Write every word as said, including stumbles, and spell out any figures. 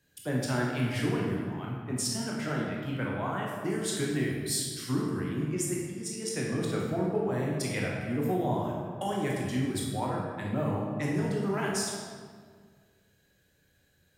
Spend time enjoying your lawn instead of trying to keep it alive? There's good news. TruGreen is the easiest and most affordable way to get a beautiful lawn. All you have to do is water and mow, and they'll do the rest.